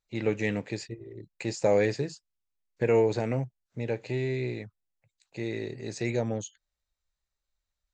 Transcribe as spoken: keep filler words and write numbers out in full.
y lo lleno que, se, que está a veces, pero o sea, no, mira que, que ese, digamos,